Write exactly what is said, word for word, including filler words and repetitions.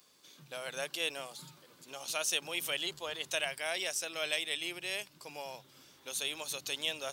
La verdad que nos, nos hace muy feliz poder estar acá y hacerlo al aire libre como lo seguimos sosteniendo